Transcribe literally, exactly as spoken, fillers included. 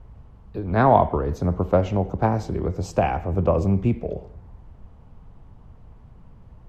It now operates in a professional capacity with a staff of a dozen people.